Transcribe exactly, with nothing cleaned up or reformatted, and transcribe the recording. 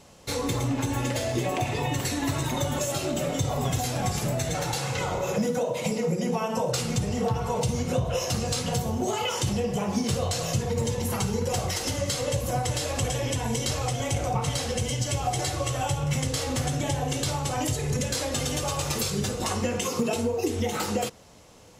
Nico, ini benih banto, ini benih banto, Nico. Ini sudah semua, ini yang Nico. Ini benih di sana Nico. Ini sudah sampai yang berada di Nico. Ini kita pakai dari Nico. Kita dah, ini yang berada di Nico. Ini sudah sampai di Nico. Ini pandai, sudah mau ini handal.